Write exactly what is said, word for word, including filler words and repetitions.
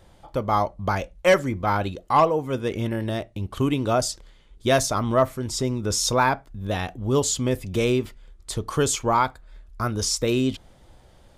about by everybody all over the internet, including us. Yes, I'm referencing the slap that Will Smith gave to Chris Rock on the stage.